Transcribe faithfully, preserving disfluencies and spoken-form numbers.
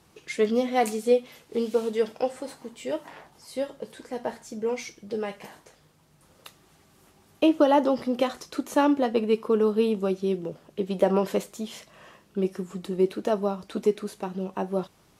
je vais venir réaliser une bordure en fausse couture sur toute la partie blanche de ma carte. Et voilà donc une carte toute simple avec des coloris, vous voyez, bon, évidemment festifs, mais que vous devez tout avoir, toutes et tous, pardon, avoir